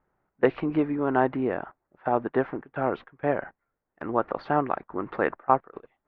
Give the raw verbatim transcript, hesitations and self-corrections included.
They can give you an idea of how the different guitars compare, and what they'll sound like when played properly.